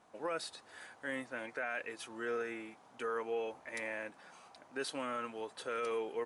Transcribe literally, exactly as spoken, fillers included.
rust or anything like that. It's really durable, and this one will tow or